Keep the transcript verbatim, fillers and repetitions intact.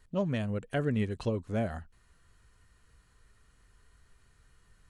No man would ever need a cloak there.